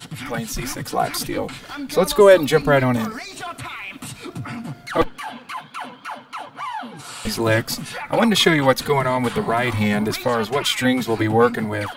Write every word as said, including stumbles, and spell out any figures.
playing C six Live Steel. So let's go ahead and jump right on in. Oh. These licks. I wanted to show you what's going on with the right hand as far as what strings we'll be working with.